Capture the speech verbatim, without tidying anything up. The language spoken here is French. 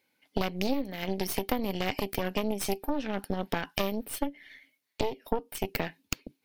La biennale de cette année-là était organisée conjointement par Hentz et Ruzicka.